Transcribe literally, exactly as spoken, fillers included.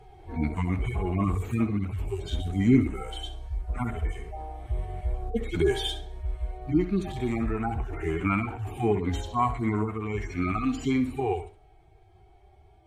and uncover one of the fundamental forces of the universe, gravity. Picture this. Newton sitting under an apple tree and an apple falling, sparking a revelation, an unseen force.